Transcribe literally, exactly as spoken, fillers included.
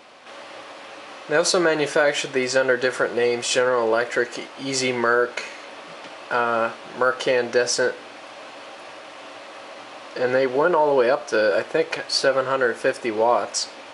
They also manufactured these under different names: General Electric, Easy Merc, uh, Mercandescent, and they went all the way up to, I think, seven hundred fifty watts.